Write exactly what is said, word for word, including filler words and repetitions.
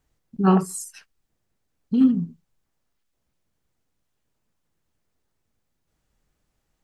Nossa. Hum.